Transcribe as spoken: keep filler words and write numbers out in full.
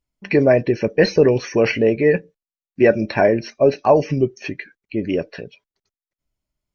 Gut gemeinte Verbesserungsvorschläge werden teils als aufmüpfig gewertet.